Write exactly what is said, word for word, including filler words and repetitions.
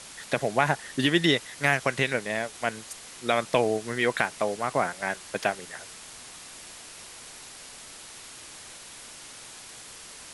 แต่ผมว่าดีไม่ดีงานคอนเทนต์แบบเนี้ยมันเรามันโตมันมีโอกาสโตมากกว่างานประจำอีกนะครับ